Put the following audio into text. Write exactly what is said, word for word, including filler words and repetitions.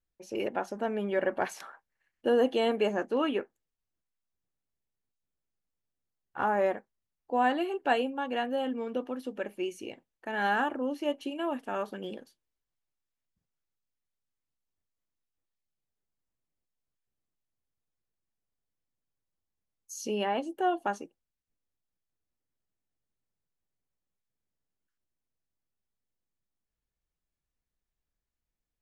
Sí, de paso también yo repaso. Entonces, ¿quién empieza? ¿Tú o yo? A ver, ¿cuál es el país más grande del mundo por superficie? ¿Canadá, Rusia, China o Estados Unidos? Sí, a ese estaba fácil.